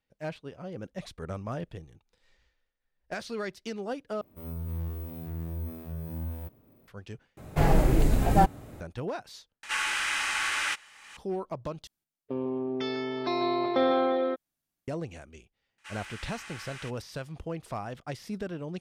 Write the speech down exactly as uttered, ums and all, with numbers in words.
Ashley, I am an expert on my opinion. Ashley writes, in light of referring to CentOS, Core Ubuntu yelling at me. And after testing CentOS seven point five, I see that it only